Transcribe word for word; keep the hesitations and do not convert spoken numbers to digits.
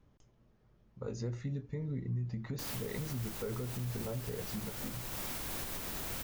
Weil sehr viele Pinguine die Küste der Insel bevölkerten, benannte er sie nach ihm.